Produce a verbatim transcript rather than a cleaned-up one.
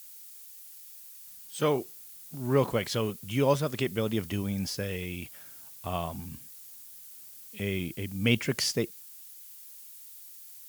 So, real quick, so do you also have the capability of doing, say, um, a a matrix state?